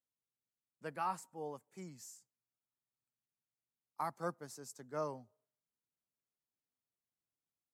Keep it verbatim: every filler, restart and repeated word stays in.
the gospel of peace. Our purpose is to go